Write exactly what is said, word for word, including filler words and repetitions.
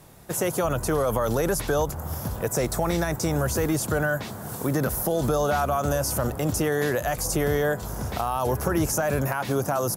Let's take you on a tour of our latest build. It's a twenty nineteen Mercedes Sprinter. We did a full build out on this from interior to exterior. Uh, we're pretty excited and happy with how this